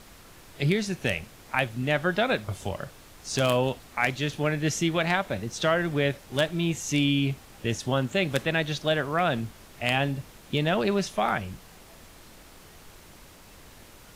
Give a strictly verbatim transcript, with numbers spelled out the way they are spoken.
here's the thing. I've never done it before. So I just wanted to see what happened. It started with, let me see this one thing. But then I just let it run. And, you know, it was fine.